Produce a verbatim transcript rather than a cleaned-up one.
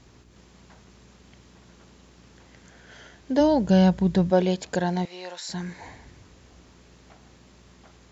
долго я буду болеть коронавирусом